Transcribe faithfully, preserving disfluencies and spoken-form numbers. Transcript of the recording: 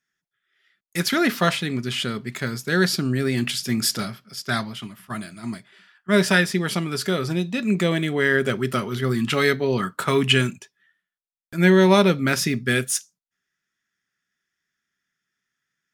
It's really frustrating with the show because there is some really interesting stuff established on the front end. I'm like, I'm really excited to see where some of this goes. And it didn't go anywhere that we thought was really enjoyable or cogent. And there were a lot of messy bits.